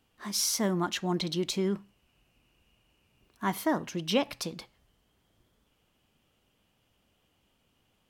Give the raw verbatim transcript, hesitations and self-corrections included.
I so much wanted you to. I felt rejected.